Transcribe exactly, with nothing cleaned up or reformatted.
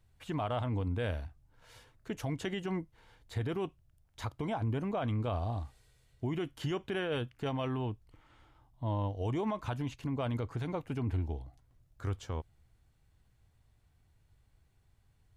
피지 마라 하는 건데 그 정책이 좀 제대로 작동이 안 되는 거 아닌가. 오히려 기업들의 그야말로 어, 어려움만 가중시키는 거 아닌가 그 생각도 좀 들고. 그렇죠.